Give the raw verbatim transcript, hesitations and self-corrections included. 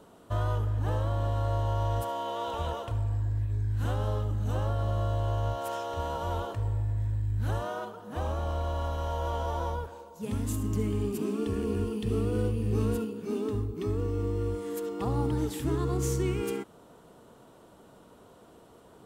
Yesterday, all my troubles seem